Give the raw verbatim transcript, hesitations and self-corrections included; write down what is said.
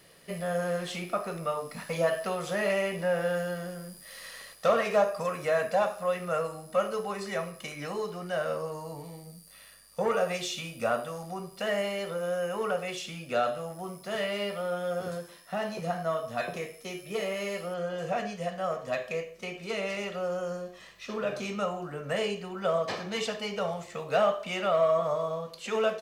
Je sais pas comment kaya to gêne. Tolega colia ta proimo, pardo bois liang che io dono. O la vesciga do bunter, o la vesciga do bunter. Hanid hanod hakete bière, hanid hanod hakete bière. Choula qui moule, meidoulotte, méchaté dans choga pirate.